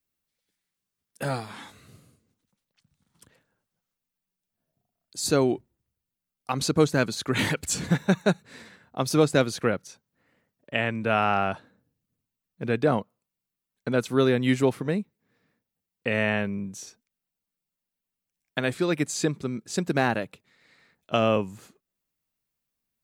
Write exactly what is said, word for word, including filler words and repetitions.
Uh, so I'm supposed to have a script. I'm supposed to have a script. And uh, and I don't. And that's really unusual for me. And and I feel like it's symptom symptomatic of